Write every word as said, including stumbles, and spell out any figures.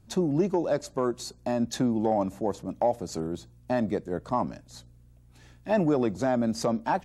to legal experts and to law enforcement officers and get their comments. And we'll examine some actual